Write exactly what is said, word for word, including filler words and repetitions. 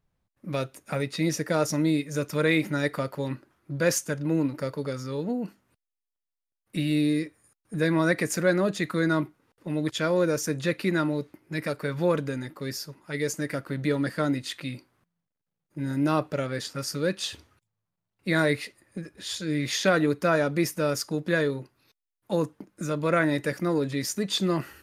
But, ali čini se kada smo mi zatvorenih na nekakvom bastard moonu, kako ga zovu, i da imamo neke crvene oči koje nam omogućavaju da se jackinamo u nekakve wardene koji su, I guess, nekakvi biomehanički naprave, šta su već. I onda ih, ih šalju taj abis da skupljaju od zaboravljanja tehnologije i slično.